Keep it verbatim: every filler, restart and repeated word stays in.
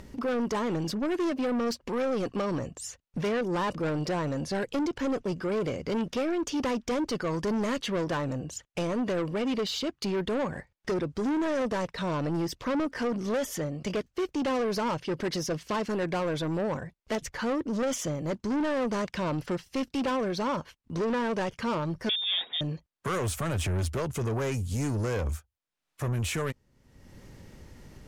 Lab-grown diamonds worthy of your most brilliant moments. Their lab-grown diamonds are independently graded and guaranteed identical to natural diamonds, and they're ready to ship to your door. Go to Blue Nile dot com and use promo code LISTEN to get fifty dollars off your purchase of five hundred dollars or more. That's code LISTEN at Blue Nile dot com for fifty dollars off. Blue Nile dot com, code LISTEN. Burrow's furniture is built for the way you live. From ensuring